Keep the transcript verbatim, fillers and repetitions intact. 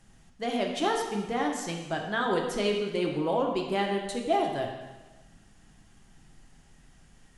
They have just been dancing, but now at table they will all be gathered together.